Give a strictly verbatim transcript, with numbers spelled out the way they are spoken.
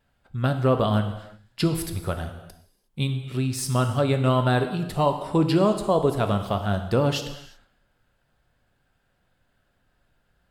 من را به آن جفت می کنند. این ریسمان‌های نامرئی تا کجا تاب و توان خواهند داشت؟